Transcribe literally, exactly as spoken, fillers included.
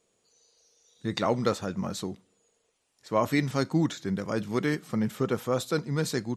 Wir glauben das halt mal so. Es war auf jeden Fall gut, denn der Wald wurde von den Fürther Förstern immer sehr gut